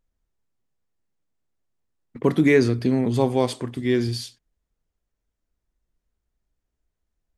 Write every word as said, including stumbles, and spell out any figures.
Portuguesa, tenho os avós portugueses.